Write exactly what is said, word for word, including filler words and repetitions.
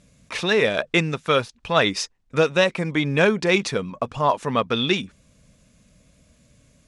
clear in the first place that there can be no datum apart from a belief.